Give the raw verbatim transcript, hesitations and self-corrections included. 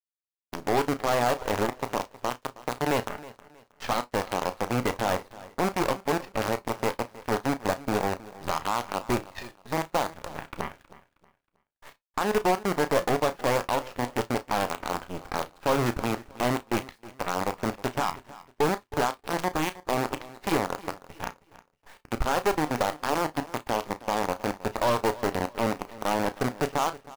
Bodenfreiheit erhöht sich auf zwanzig Zentimeter. Schwarzwasser aus der Wiedezeit und die auf Wunsch erhältliche Exklusivlackierung Sahara Beach sind weitere Merkmale. Angeboten wird der Overtrail ausschließlich mit Allradantrieb als Vollhybrid N X dreihundertfünfzig H und Plug-in-Hybrid N X vierhundertfünfzig H. Die Preise liegen bei einundsiebzigtausendzweihundertfünfzig Euro für den N X dreihundertfünfzig H